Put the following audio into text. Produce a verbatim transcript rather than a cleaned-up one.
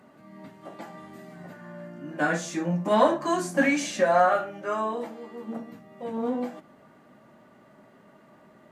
Nasci un poco strisciando. Oh.